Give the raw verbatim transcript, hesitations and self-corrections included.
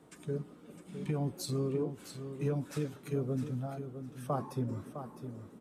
Peão Tesouro, e ele teve que abandonar Fátima. Fátima.